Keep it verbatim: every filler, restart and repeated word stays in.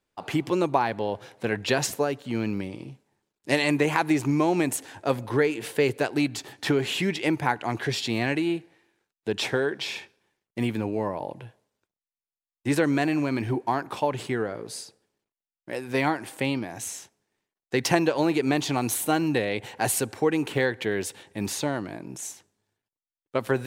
people in the Bible that are just like you and me. And, and they have these moments of great faith that lead to a huge impact on Christianity, the church, and even the world. These are men and women who aren't called heroes. Right? They aren't famous. They tend to only get mentioned on Sunday as supporting characters in sermons. But for